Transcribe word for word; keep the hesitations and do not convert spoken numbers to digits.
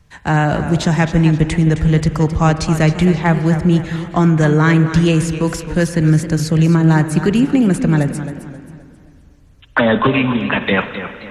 Uh, which are happening between the political parties. I do have with me on the line D A spokesperson, Mister Solly Malatsi. Good evening, Mister Malatsi. Uh, good evening, Gabriel.